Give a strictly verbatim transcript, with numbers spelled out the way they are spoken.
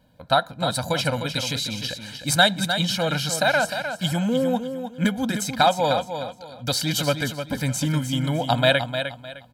Так, ну, захоче так, робити щось інше. інше. І знайдуть і іншого режисера, і йому, йому не буде цікаво досліджувати потенційну війну Америки.